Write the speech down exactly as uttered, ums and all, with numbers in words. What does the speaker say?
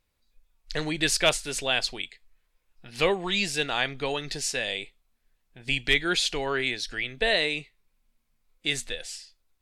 and we discussed this last week, the reason I'm going to say the bigger story is Green Bay is this.